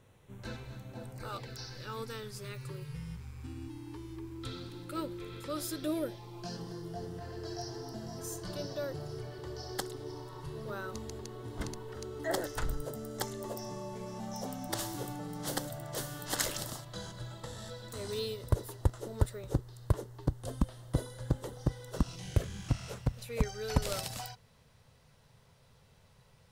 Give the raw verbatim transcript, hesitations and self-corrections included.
Oh, all that exactly. Go! Close the door! It's getting dark. Wow. Okay, we need one more tree. This tree is really low.